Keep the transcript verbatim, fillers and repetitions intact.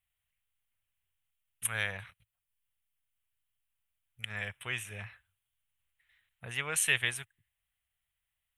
É, é, pois é. Mas e você, fez o...